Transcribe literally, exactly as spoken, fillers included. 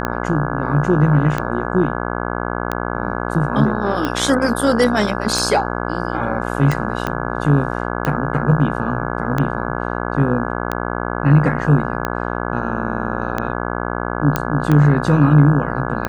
住，然后住的地方也少也贵，啊，租房得哦，是不是住的地方也很小？啊，非常的小。就打个打个比方哈，打个比方，就让你感受一下，呃，就是胶囊旅馆它本来